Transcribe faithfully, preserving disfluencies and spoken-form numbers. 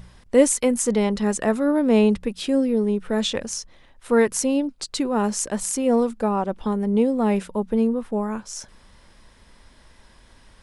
This incident has ever remained peculiarly precious, for it seemed to us a seal of God upon the new life opening before us.